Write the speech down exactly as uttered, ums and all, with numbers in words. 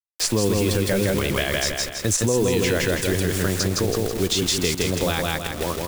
Slowly he took out his money bags, and slowly attracted three hundred francs in gold, which he staked in the black.